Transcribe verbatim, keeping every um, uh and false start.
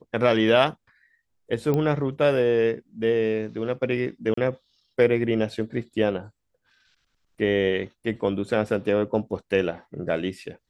En realidad, eso es una ruta de, de- de una, pere- de una peregrinación cristiana que, que conducen a Santiago de Compostela, en Galicia.